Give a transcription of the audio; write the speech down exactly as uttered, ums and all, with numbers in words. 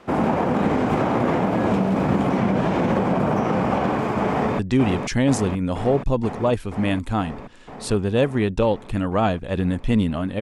The duty of translating the whole public life of mankind, so that every adult can arrive at an opinion on